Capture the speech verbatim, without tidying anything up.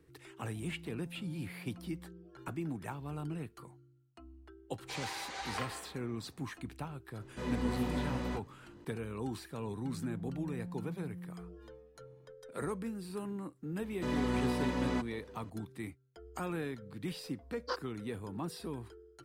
ale ještě lepší ji chytit, aby mu dávala mléko. Občas zastřelil z pušky ptáka nebo zvířátko, které louskalo různé bobule jako veverka. Robinson nevěděl, že se jmenuje Agouti, ale když si pekl jeho maso,